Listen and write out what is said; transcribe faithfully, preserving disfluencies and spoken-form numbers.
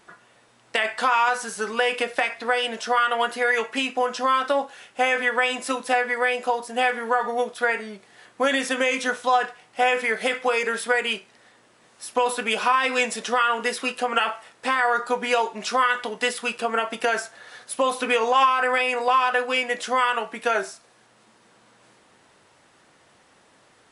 that causes the lake effect rain in Toronto, Ontario. People in Toronto, have your rain suits, have your raincoats, and have your rubber boots ready. When it's a major flood, have your hip waders ready. It's supposed to be high winds in Toronto this week coming up. Power could be out in Toronto this week coming up because it's supposed to be a lot of rain, a lot of wind in Toronto because